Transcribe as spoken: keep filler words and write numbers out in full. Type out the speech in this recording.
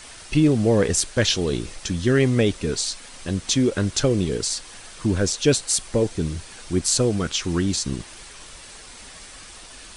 appeal more especially to Eurymachus and to Antonius, who has just spoken with so much reason.